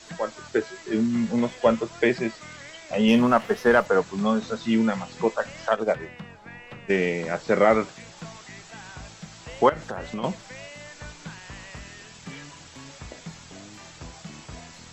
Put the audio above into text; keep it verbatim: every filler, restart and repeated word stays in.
cuantos peces, un, unos cuantos peces ahí en una pecera, pero pues no es así una mascota que salga de, de a cerrar puertas, ¿no?